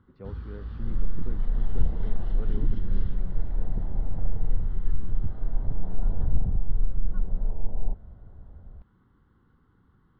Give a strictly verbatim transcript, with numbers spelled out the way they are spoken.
教学是一种最初设计给河流使用的角色。